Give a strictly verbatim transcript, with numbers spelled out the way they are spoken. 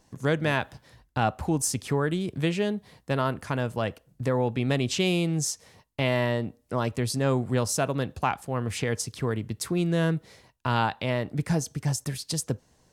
roadmap uh, pooled security vision than on kind of like there will be many chains and like there's no real settlement platform or shared security between them. Uh, and because because there's just the